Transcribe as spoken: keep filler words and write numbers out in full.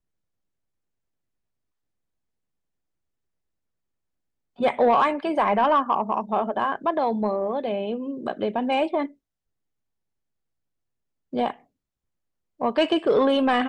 Dạ, ủa anh, cái giải đó là họ họ họ đã bắt đầu mở để để bán vé chưa anh? Dạ. Ủa cái cái cự ly mà